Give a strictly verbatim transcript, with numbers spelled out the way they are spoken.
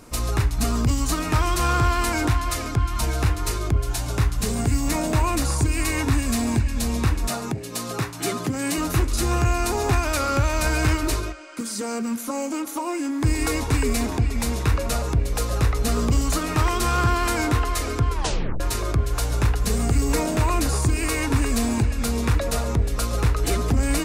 I've been falling for you, maybe. I'm losing my mind. You don't wanna see me. You're playing